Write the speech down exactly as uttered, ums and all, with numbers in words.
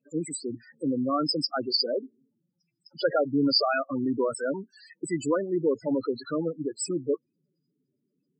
interested in the nonsense I just said, check out Be Messiah on Lebo F M. If you join Lebo with promo code Tacoma, you get two books.